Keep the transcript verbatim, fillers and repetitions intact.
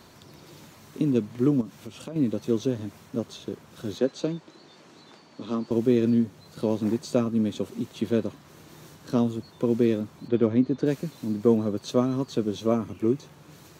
in de bloemen verschijnen. Dat wil zeggen dat ze gezet zijn. We gaan proberen nu het gewas in dit stadium is of ietsje verder. Gaan we ze proberen er doorheen te trekken. Want die bomen hebben het zwaar gehad, ze hebben zwaar gebloeid.